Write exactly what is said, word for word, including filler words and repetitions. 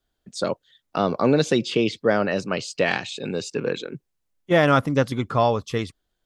So um, I'm going to say Chase Brown as my stash in this division. Yeah, no, I think that's a good call with Chase